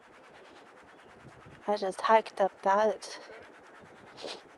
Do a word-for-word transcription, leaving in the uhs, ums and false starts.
I just hiked up that.